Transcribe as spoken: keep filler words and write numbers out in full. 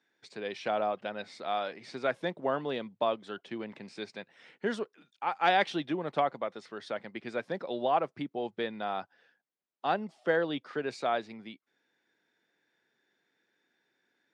today. Shout out, Dennis. Uh, he says, I think Wormley and Buggs are too inconsistent. Here's what I, I actually do want to talk about this for a second, because I think a lot of people have been uh, unfairly criticizing the